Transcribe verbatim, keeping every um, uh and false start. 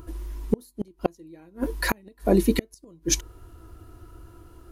mussten die Brasilianer keine Qualifikation bestreiten.